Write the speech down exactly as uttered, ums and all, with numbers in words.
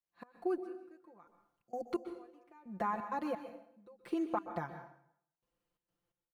ᱦᱟᱹᱠᱩ ᱡᱤᱵᱽᱠᱟᱹ ᱠᱚᱣᱟᱜ ᱩᱛᱩ ᱛᱟᱹᱞᱤᱠᱟ ᱫᱟᱨᱦᱟ ᱨᱮᱭᱟᱜ ᱫᱚᱠᱷᱤᱱ ᱯᱟᱦᱴᱟ।